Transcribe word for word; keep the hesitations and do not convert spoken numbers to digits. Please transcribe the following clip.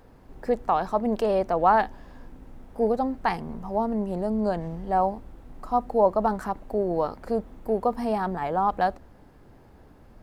คือต่อให้เขาเป็นเกย์แต่ว่ากูก็ต้องแต่งเพราะว่ามันมีเรื่องเงินแล้วครอบครัวก็บังคับกูอ่ะคือกูก็พยายามหลายรอบแล้ว